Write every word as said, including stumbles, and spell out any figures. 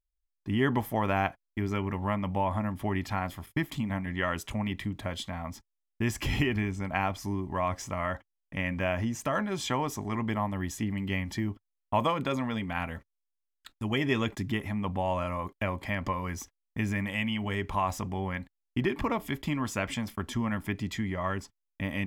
The year before that, he was able to run the ball one hundred forty times for fifteen hundred yards, twenty-two touchdowns. This kid is an absolute rock star, and uh, he's starting to show us a little bit on the receiving game too, although it doesn't really matter. The way they look to get him the ball at El Campo is, is in any way possible, and he did put up fifteen receptions for two hundred fifty-two yards and, and